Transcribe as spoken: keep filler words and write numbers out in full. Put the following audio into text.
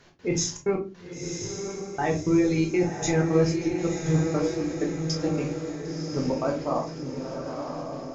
It's true. Life really is generous to the person that is listening to the voice of